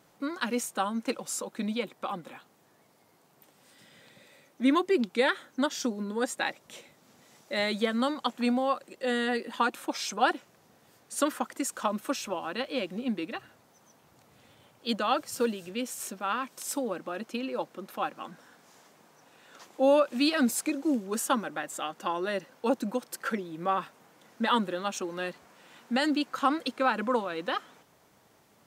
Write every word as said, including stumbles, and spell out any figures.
Ånden er i stand til også å kunne hjelpe andre. Vi må bygge nasjonen vår sterk eh, gjennom at vi må eh, ha et forsvar som faktisk kan forsvare egne innbyggere. I dag så ligger vi svært sårbare til i åpent farvann. Og vi ønsker gode samarbeidsavtaler og et godt klima med andre nasjoner. Men vi kan ikke være blåøyde.